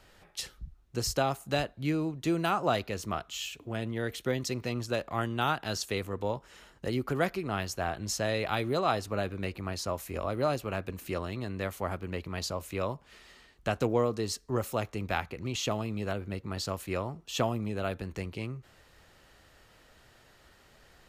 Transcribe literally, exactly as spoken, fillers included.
the stuff that you do not like as much. When you're experiencing things that are not as favorable, that you could recognize that and say, I realize what I've been making myself feel. I realize what I've been feeling and therefore have been making myself feel, that the world is reflecting back at me, showing me that I've been making myself feel, showing me that I've been thinking.